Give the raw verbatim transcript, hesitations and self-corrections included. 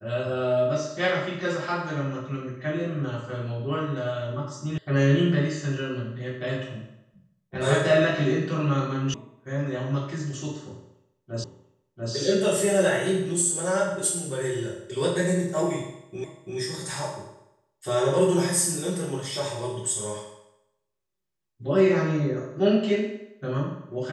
آه بس فعلا في كذا حد لما كنا بنتكلم في موضوع الماكس ميلان كانوا قايلين باريس سان جيرمان هي بتاعتهم. يعني حتى قال لك الانتر ما ما مش فاهم يعني هم كسبوا صدفة بس بس الانتر فيها لعيب نص ملعب اسمه باريلا، الواد ده جامد قوي ومش واخد حقه. فانا برضو بحس ان الانتر مرشحه برضو بصراحه. والله يعني ممكن. تمام.